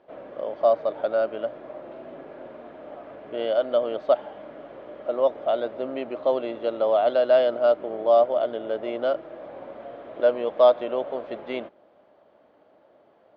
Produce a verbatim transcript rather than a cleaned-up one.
أو خاصة الحنابلة بأنه يصح الوقف على الذمي بقوله جل وعلا: لا ينهاكم الله عن الذين لم يقاتلوكم في الدين